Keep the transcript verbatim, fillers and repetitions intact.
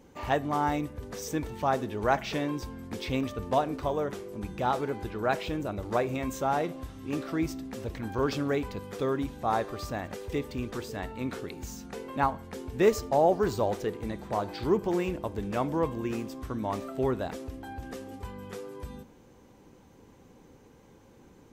Headline, simplified the directions, we changed the button color, and we got rid of the directions on the right-hand side. We increased the conversion rate to thirty-five percent, a fifteen percent increase. Now, this all resulted in a quadrupling of the number of leads per month for them.